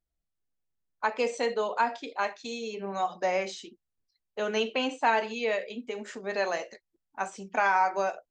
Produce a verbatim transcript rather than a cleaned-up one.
Aquecedor. Aqui, aqui no Nordeste, eu nem pensaria em ter um chuveiro elétrico, assim, para água